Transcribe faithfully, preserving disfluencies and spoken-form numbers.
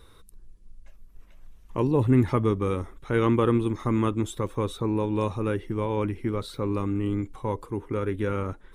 Allohning habibi, payg'ambarimiz Muhammad Mustafa sallallohu alayhi va alihi vasallamning pok ruhlariga,